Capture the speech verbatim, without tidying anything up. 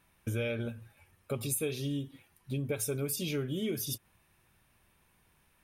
elle, quand il s'agit d'une personne aussi jolie, aussi